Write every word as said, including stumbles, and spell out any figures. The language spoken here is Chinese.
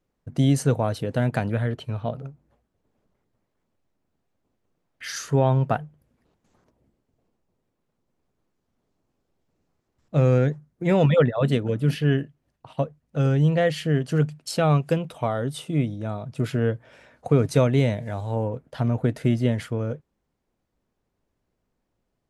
第一次滑雪，但是感觉还是挺好的。双板。呃，因为我没有了解过，就是好，呃，应该是就是像跟团儿去一样，就是会有教练，然后他们会推荐说，